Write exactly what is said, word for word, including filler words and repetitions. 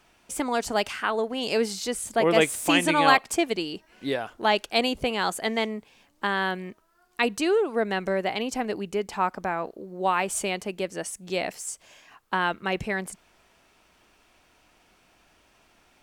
similar to like Halloween. It was just like or a like seasonal activity. Yeah. Like anything else. And then um, I do remember that anytime that we did talk about why Santa gives us gifts, uh, my parents